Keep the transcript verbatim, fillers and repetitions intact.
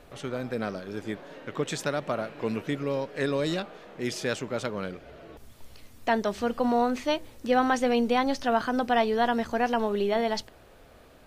Absolutamente nada, es decir, el coche estará para conducirlo él o ella e irse a su casa con él. Tanto Ford como ONCE llevan más de veinte años trabajando para ayudar a mejorar la movilidad de las personas.